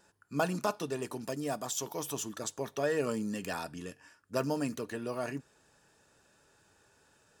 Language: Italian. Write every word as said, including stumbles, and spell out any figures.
Ma l'impatto delle compagnie a basso costo sul trasporto aereo è innegabile, dal momento che il loro arrivo